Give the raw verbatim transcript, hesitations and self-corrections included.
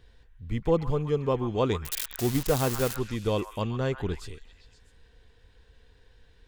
বিপদভঞ্জনবাবু বলেন, কবিতা হাজরার প্রতি দল অন্যায় করেছে।